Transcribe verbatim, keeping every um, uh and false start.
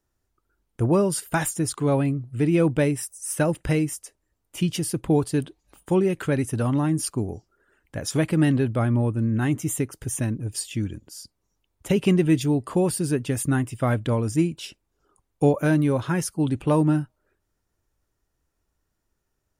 The world's fastest growing, video-based, self-paced, teacher-supported, fully accredited online school that's recommended by more than ninety-six percent of students. Take individual courses at just ninety-five dollars each, or earn your high school diploma